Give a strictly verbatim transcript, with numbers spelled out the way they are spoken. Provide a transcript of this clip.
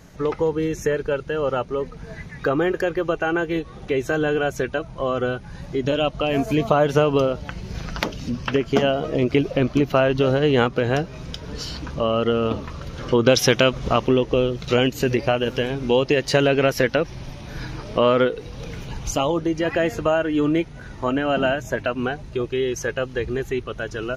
आप लोग को भी शेयर करते हैं और आप लोग कमेंट करके बताना कि कैसा लग रहा सेटअप। और इधर आपका एम्पलीफायर सब देखिए, एम्पलीफायर जो है यहाँ पे है। और उधर सेटअप आप लोग को फ्रंट से दिखा देते हैं, बहुत ही अच्छा लग रहा सेटअप। और साहू डीजे का इस बार यूनिक होने वाला है सेटअप में, क्योंकि सेटअप देखने से ही पता चला।